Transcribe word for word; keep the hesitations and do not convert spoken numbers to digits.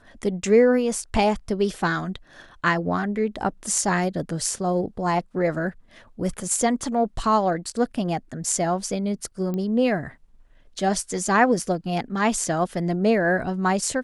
the dreariest path to be found, I wandered up the side of the slow black river, with the sentinel pollards looking at themselves in its gloomy mirror, just as I was looking at myself in the mirror of my circus